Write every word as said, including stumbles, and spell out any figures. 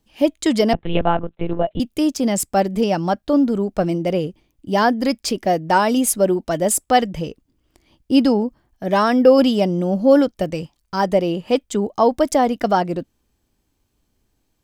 ಹೆಚ್ಚು ಜನಪ್ರಿಯವಾಗುತ್ತಿರುವ ಇತ್ತೀಚಿನ ಸ್ಪರ್ಧೆಯ ಮತ್ತೊಂದು ರೂಪವೆಂದರೆ ಯಾದೃಚ್ಛಿಕ ದಾಳಿ ಸ್ವರೂಪದ ಸ್ಪರ್ಧೆ, ಇದು ರಾಂಡೋರಿಯನ್ನು ಹೋಲುತ್ತದೆ ಆದರೆ ಹೆಚ್ಚು ಔಪಚಾರಿಕವಾಗಿರುತ್ತದೆ.